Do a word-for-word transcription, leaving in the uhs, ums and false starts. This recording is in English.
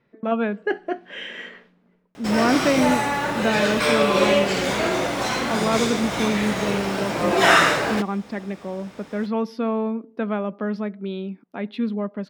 Love it. One thing that I like to remind you, a lot of the people using WordPress are non-technical, but there's also developers like me. I choose WordPress